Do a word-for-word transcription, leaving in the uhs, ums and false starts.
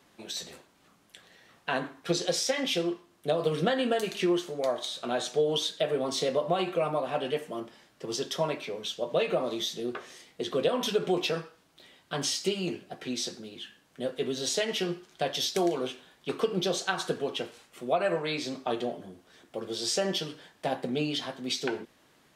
used to do. And it was essential. Now, there was many, many cures for warts, and I suppose everyone say, but my grandmother had a different one. There was a ton of cures. What my grandmother used to do is go down to the butcher and steal a piece of meat. Now, it was essential that you stole it. You couldn't just ask the butcher, for whatever reason, I don't know. But it was essential that the meat had to be stolen.